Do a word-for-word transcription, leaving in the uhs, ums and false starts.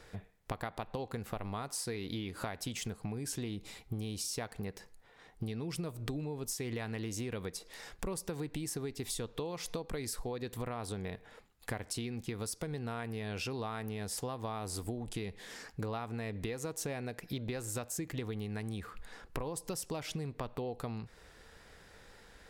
пока поток информации и хаотичных мыслей не иссякнет. Не нужно вдумываться или анализировать, просто выписывайте все то, что происходит в разуме. Картинки, воспоминания, желания, слова, звуки. Главное, без оценок и без зацикливаний на них. Просто сплошным потоком.